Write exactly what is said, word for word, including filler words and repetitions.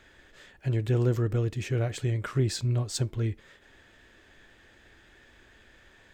And your deliverability should actually increase, not simply